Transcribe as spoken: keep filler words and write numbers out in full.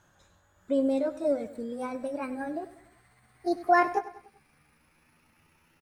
Primero quedó el filial de Granollers y cuarto